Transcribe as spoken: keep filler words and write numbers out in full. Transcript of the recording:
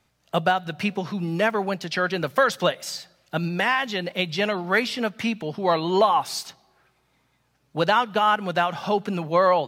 about the people who never went to church in the first place. Imagine a generation of people who are lost, without God and without hope in the world.